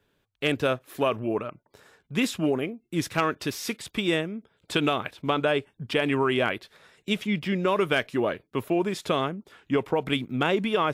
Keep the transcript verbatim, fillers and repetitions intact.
enter floodwater. This warning is current to six p m tonight, Monday, January eighth. If you do not evacuate before this time, your property may be